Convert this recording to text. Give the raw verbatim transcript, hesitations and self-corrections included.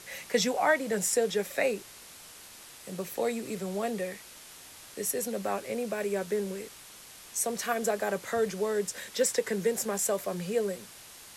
Because you already done sealed your fate. And before you even wonder, this isn't about anybody I've been with. Sometimes I gotta purge words just to convince myself I'm healing.